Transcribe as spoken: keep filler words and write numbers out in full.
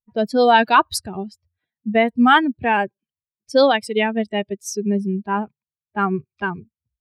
to cilvēku apskaust. Bet, manuprāt, cilvēks ir jāvērtē pēc, nezinu, tā, tām, tām